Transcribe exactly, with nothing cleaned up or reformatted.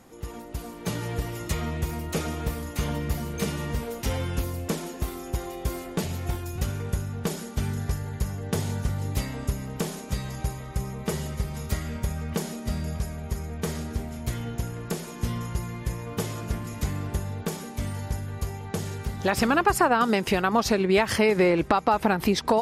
La semana pasada mencionamos el viaje del Papa Francisco